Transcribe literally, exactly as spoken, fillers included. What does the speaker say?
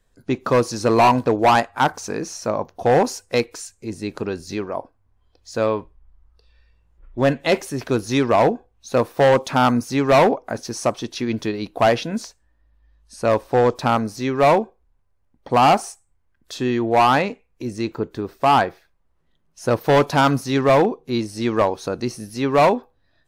because it's along the y-axis, so of course x is equal to zero. So when x is equal to zero, so four times zero, I just substitute into the equations. So four times zero plus two y is equal to five. So four times zero is zero. So this is zero.